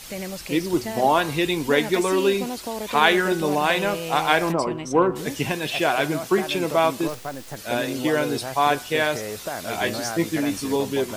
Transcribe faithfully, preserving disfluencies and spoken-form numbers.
maybe with Vaughn hitting regularly, higher in the lineup. I, I don't know. It's worth, again, a shot. I've been preaching about this uh, here on this podcast. Uh, I just think there needs a little bit of